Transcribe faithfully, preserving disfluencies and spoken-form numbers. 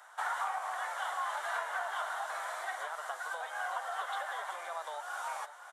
上原さん、そのパンチのキレという表現はどう